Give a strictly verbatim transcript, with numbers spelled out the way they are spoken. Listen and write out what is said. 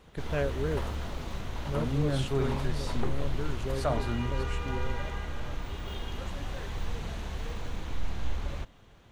Look at that rib. 我宁愿做一只细上身。